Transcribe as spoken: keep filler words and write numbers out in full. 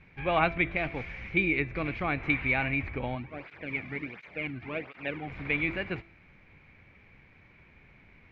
Well, has to be careful. He is going to try and T P out, and he's gone. He's going to get ready with Stone as well. Metamorphosis being used. That just